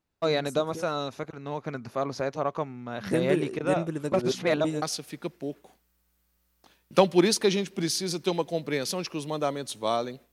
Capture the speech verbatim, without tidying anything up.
اه يعني ده مثلا انا فاكر ان هو كان الدفاع له ساعتها رقم خيالي Dembele, كده Dembele vai بس فعلا graça fica pouco. Então, por isso que a gente precisa ter uma compreensão de que os mandamentos valem,